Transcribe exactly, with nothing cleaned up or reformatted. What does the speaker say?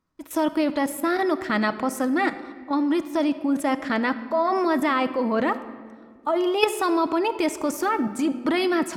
अमृतसरको एउटा सानो खाना पसलमा अमृतसरी कुल्चा खान कम मजा आएको हो र? अहिलेसम्म पनि त्यसको स्वाद जिब्रैमा छ।